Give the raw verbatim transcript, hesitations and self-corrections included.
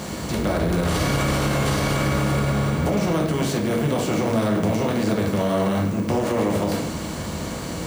Bonjour à tous et bienvenue dans ce journal. Bonjour Elisabeth Noir. Bonjour Jean-François.